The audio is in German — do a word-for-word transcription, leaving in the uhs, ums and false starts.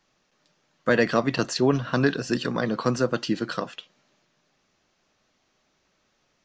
Bei der Gravitation handelt es sich um eine konservative Kraft.